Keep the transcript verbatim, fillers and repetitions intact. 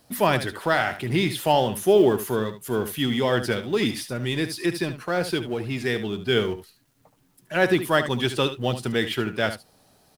he finds a crack and he's falling forward for for a few yards at least. I mean, it's it's impressive what he's able to do, and I think Franklin just does, wants to make sure that that's